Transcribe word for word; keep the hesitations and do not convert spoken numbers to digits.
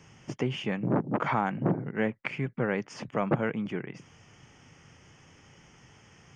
station, Khan recuperates from her injuries.